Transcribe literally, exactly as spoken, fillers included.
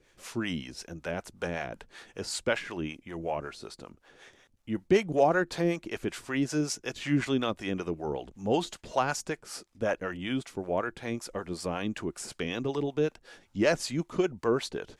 freeze, and that's bad, especially your water system. Your big water tank, if it freezes, it's usually not the end of the world. Most plastics that are used for water tanks are designed to expand a little bit. Yes, you could burst it,